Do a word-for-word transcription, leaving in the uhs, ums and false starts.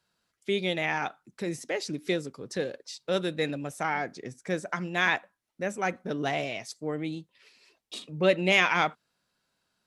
figuring out, because especially physical touch, other than the massages, because I'm not, that's like the last for me. But now I